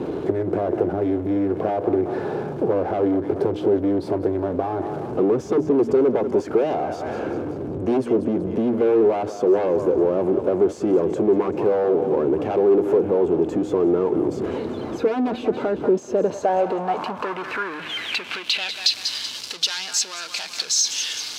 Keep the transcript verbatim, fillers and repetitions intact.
An impact on how you view your property or how you potentially view something you might buy. Unless something is done about this grass, these will be the very last saguaros that we'll ever, ever see on Tumamoc Hill or in the Catalina foothills or the Tucson Mountains. Thrall National Park was set aside in nineteen thirty-three to protect the giant saguaro cactus.